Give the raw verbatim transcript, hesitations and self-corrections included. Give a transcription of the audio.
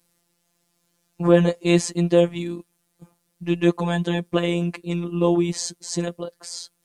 When is Interview, the documentary playing in Louis Cineplex?